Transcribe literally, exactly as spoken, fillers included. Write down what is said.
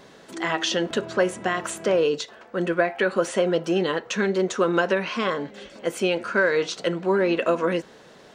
Action took place backstage when director Jose Medina turned into a mother hen as he encouraged and worried over his